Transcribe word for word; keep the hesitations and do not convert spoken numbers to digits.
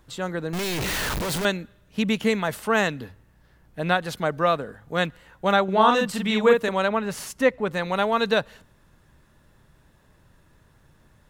younger than me, was when he became my friend and not just my brother. When, when I wanted to be with him, when I wanted to stick with him, when I wanted to